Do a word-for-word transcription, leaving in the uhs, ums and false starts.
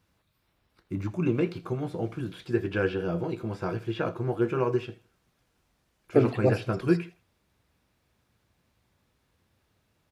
Et du coup, les mecs, ils commencent, en plus de tout ce qu'ils avaient déjà à gérer avant, ils commencent à réfléchir à comment réduire leurs déchets. Tu vois, Ouais, mais genre tu quand ils vois, achètent un c'est- truc,